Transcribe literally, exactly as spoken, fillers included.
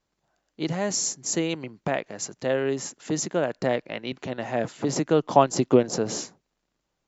It has same impact as a terrorist physical attack and it can have physical consequences.